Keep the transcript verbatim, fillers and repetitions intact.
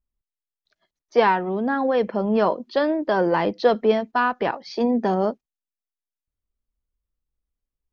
假如那位朋友真的来这边发表心得